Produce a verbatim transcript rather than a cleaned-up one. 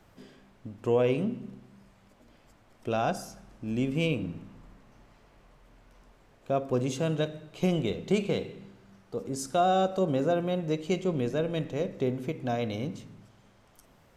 Drawing plus living का position रखेंगे, ठीक है। तो इसका तो मेज़रमेंट देखिए, जो मेज़रमेंट है टेन फीट नाइन इंच,